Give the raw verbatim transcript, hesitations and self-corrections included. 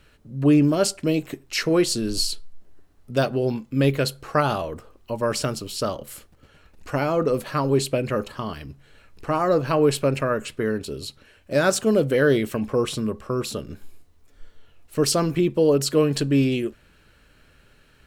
We must make choices that will make us proud of our sense of self, proud of how we spent our time, proud of how we spent our experiences. And that's going to vary from person to person. For some people, it's going to be